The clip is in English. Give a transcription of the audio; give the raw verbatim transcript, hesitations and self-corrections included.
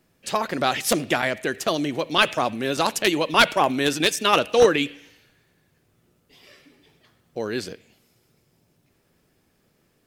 talking about some guy up there telling me what my problem is. I'll tell you what my problem is, and it's not authority. Or is it?